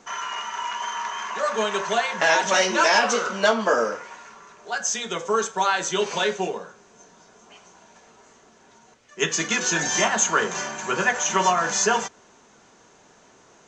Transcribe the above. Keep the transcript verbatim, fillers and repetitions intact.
You're going to play magic, play number. magic number. Let's see the first prize you'll play for. It's a Gibson gas range with an extra large self